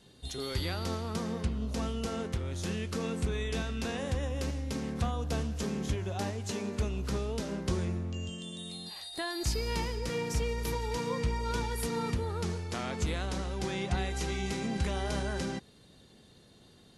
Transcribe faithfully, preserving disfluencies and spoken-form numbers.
这样欢乐的时刻虽然美好，但忠实的爱情更可贵。当前的幸福我错过，大家为爱情感。